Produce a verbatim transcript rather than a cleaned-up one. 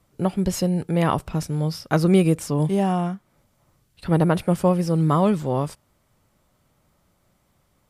noch ein bisschen mehr aufpassen muss. Also mir geht's so. Ja. Ich komme mir da manchmal vor wie so ein Maulwurf.